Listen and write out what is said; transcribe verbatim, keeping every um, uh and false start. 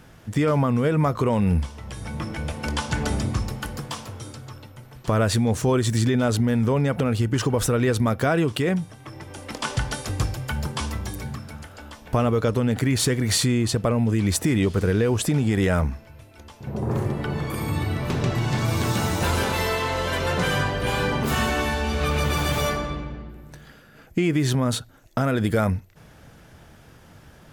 Tío Εμμανουέλ Μακρόν. Παρασημοφόρηση της Λίνας Μενδώνη από τον Αρχιεπίσκοπο Αυστραλίας Μακάριο και πάνω από εκατό νεκροί σε έκρηξη σε παράνομο δηληστήριο πετρελαίου στην Νιγηρία. Οι ειδήσεις μας αναλυτικά.